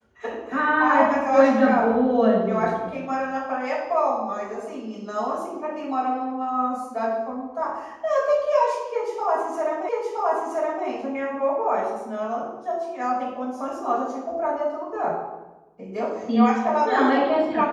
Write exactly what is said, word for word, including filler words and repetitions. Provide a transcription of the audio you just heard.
Ai, Ai, que mas eu acho que, coisa ó, boa, eu acho que quem gente. mora na praia é bom, mas assim, não assim para quem mora numa cidade fantástica. Não, até que acho que ia te falar sinceramente, a minha avó gosta, senão ela já tinha, ela tem condições, senão ela já tinha comprado em outro lugar, entendeu? Eu acho que Sim. ela Não, gosta é que assim, ó,